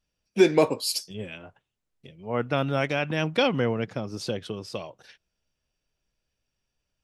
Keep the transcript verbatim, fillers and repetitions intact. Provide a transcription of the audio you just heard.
than most. Yeah. Yeah, more done than our goddamn government when it comes to sexual assault.